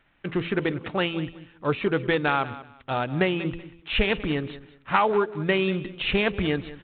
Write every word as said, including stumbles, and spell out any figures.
Central should have been claimed or should have been um, uh, named champions. Howard named champions